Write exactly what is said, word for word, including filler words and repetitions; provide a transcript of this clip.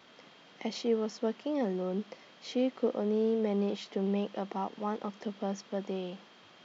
as she was working alone she could only manage to make about one octopus per day